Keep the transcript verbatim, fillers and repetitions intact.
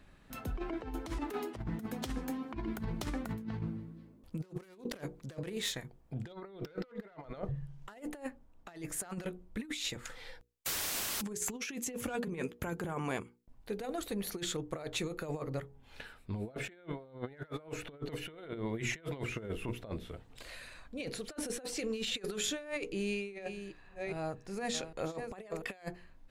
Доброе утро, добрейшее. Доброе утро, это Ольга Романова. А это Александр Плющев. Вы слушаете фрагмент программы. Ты давно что-нибудь слышал про ЧВК «Вагнер»? Ну, вообще, мне казалось, что это все исчезнувшая субстанция. Нет, субстанция совсем не исчезнувшая, и, и а, ты знаешь, а, порядка